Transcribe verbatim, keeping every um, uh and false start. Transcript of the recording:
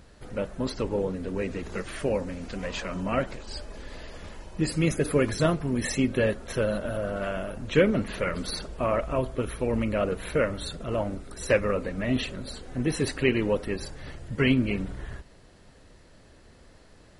but most of all in the way they perform in international markets. This means that, for example, we see that uh, uh, German firms are outperforming other firms along several dimensions, and this is clearly what is bringing